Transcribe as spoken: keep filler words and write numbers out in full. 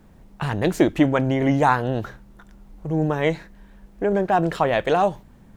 อ่านหนังสือพิมพ์วันนี้หรือยังรู้ไหมเรื่องดังกลายเป็นข่าวใหญ่ไปแล้ว